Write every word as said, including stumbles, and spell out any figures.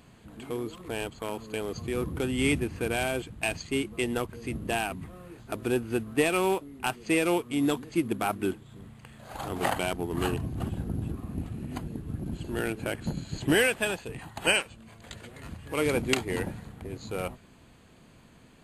Toes clamps, all stainless steel. Collier de serrage, acier inoxydable. Abrazadero acero inoxidable. Sounds like babble to me. Smyrna, Texas. Smyrna, Tennessee. What I gotta do here is uh,